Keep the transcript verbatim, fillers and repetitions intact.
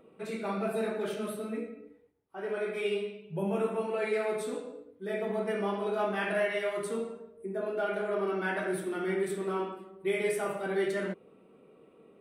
Compulsory question వస్తుంది. అది మనకి బొమ్మ రూపంలో అయ్యవచ్చు, లేకపోతే మామూలుగా మ్యాటర్ యాడ్ అయ్యవచ్చు. ఇంతకుముందు దాంట్లో కూడా మనం మ్యాటర్ తీసుకున్నాం. ఏం తీసుకున్నాం? Radius of curvature